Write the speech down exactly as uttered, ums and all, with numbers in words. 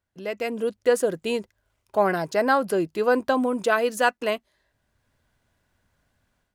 फाटले ते नृत्य सर्तींत कोणाचें नांव जैतिवंत म्हूण जाहीर जातलें